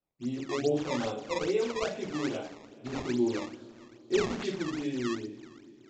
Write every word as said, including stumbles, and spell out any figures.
e o Bolsonaro. É ele a figura do Lula. Esse tipo de